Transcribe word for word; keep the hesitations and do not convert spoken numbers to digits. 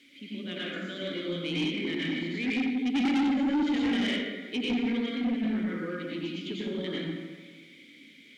people that are familiar with making that industry, because it doesn't show that if you're looking at her work and be teachable and